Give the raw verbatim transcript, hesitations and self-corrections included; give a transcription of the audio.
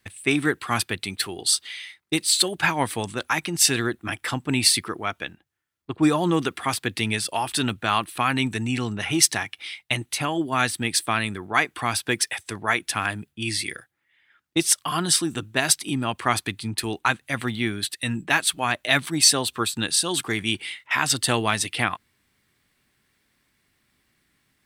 my favorite prospecting tools. It's so powerful that I consider it my company's secret weapon. Look, we all know that prospecting is often about finding the needle in the haystack, and Tellwise makes finding the right prospects at the right time easier. It's honestly the best email prospecting tool I've ever used, and that's why every salesperson at SalesGravy has a Tellwise account.